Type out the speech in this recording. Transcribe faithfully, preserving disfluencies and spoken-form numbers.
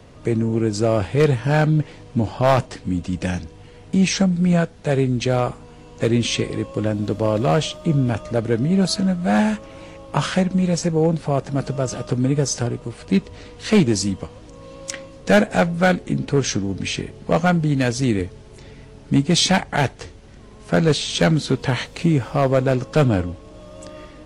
به نور ظاهر هم محاط می‌دیدند. ایشون میاد در اینجا در این شعر بلند و بالاش این مطلب رو میرسونه و آخر میرسه به اون فاطمه و بضعة منی که از تاریخ گفتید. خیلی زیبا. در اول اینطور شروع میشه، واقعا بی‌نظیره. میگه شعت فل الشمس تحکیها ولا القمر